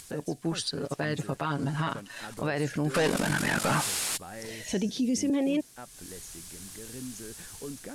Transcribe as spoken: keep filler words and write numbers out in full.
robust, og hvad er det for barn, man har, og hvad er det for nogle forældre, man har med at gøre. Så de kigger simpelthen ind